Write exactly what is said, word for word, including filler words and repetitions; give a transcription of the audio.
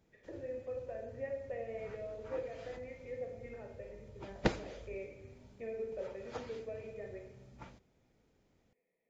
Eso es importancia, pero juega tenis y es aficionado al tenis. Es una persona que, que me gusta el tenis, entonces voy a guiarme.